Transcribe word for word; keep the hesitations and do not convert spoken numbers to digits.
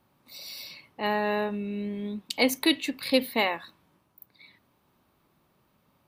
Euh, est-ce que tu préfères